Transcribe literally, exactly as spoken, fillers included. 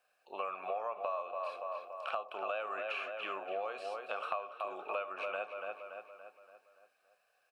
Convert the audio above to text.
Learn more about how to leverage your voice and how to leverage net.